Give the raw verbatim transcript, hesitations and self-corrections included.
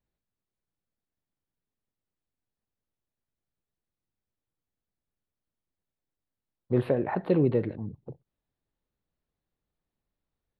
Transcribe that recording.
بالفعل حتى الوداد الآن.